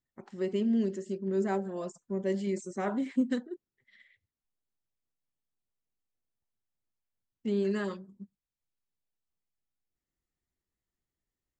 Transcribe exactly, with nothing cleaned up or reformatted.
Aproveitei muito, assim, com meus avós por conta disso, sabe? Sim, não.